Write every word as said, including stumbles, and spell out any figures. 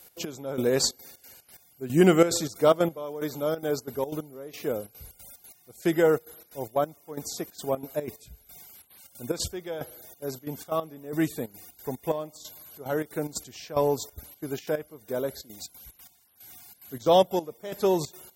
churches no less. The universe is governed by what is known as the golden ratio, the figure of one point six one eight. And this figure has been found in everything, from plants to hurricanes to shells to the shape of galaxies. For example, the petals